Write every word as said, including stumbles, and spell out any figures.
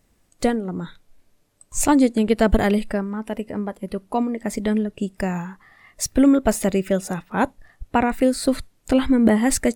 dan lemah. Selanjutnya kita beralih ke materi keempat, yaitu komunikasi dan logika. Sebelum lepas dari filsafat, para filsuf telah membahas